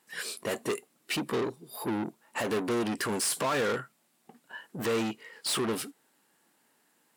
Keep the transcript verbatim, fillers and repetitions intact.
that the people who had the ability to inspire, they sort of